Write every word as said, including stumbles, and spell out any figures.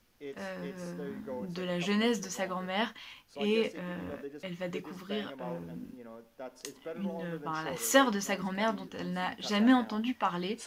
euh, de la jeunesse de sa grand-mère, et euh, elle va découvrir euh, une, ben, la sœur de sa grand-mère dont elle n'a jamais entendu parler.